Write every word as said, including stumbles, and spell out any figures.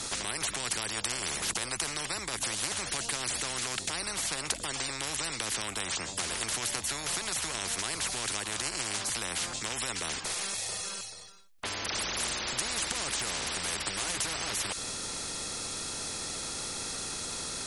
meinsportradio punkt de spendet im November für jeden Podcast-Download einen Cent an die Movember Foundation. Alle Infos dazu findest du auf meinsportradio punkt de slash Movember. Die Sportshow mit Malte Asmus.